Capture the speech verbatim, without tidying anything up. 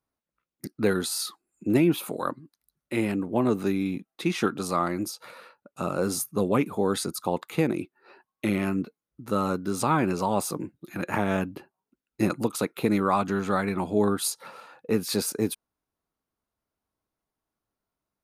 There's names for them, and one of the T-shirt designs uh, is the white horse. It's called Kenny, and the design is awesome. And it had, it looks like Kenny Rogers riding a horse. It's just, it's